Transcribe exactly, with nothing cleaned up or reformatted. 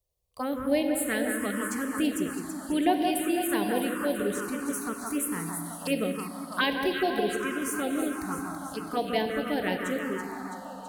କହ୍ୱେନ ସାଂ କହିଛନ୍ତି ଯେ ପୁଲକେଶୀ ସାମରିକ ଦୃଷ୍ଟିରୁ ଶକ୍ତିଶାଳୀ ଏବଂ ଆର୍ଥିକ ଦୃଷ୍ଟିରୁ ସମୃଦ୍ଧ ଏକ ବ୍ୟାପକ ରାଜ୍ୟକୁ